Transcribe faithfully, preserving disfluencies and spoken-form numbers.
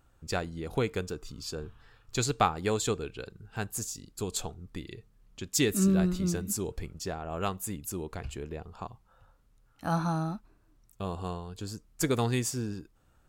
价也会跟着提升，就是把优秀的人和自己做重叠，就借此来提升自我评价、嗯、然后让自己自我感觉良好。嗯哼，嗯哼，就是这个东西是